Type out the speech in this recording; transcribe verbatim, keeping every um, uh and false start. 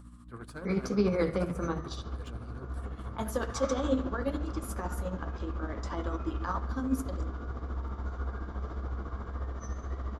to return. Great to be here. Thanks so much. And so today we're going to be discussing a paper titled The Outcomes of